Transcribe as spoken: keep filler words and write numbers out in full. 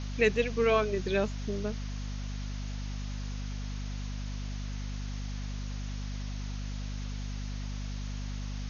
Nedir? Brownie'dir aslında.